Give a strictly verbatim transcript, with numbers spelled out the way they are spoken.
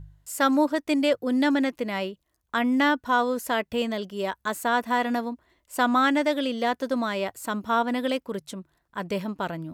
സമൂഹത്തിന്റെ ഉന്നമനത്തിനായി അണ്ണ ഭാവു സാഠെ നൽകിയ അസാധാരണവും സമാനതകളില്ലാത്തതുമായ സംഭാവനകളെക്കുറിച്ചും അദ്ദേഹം പറഞ്ഞു.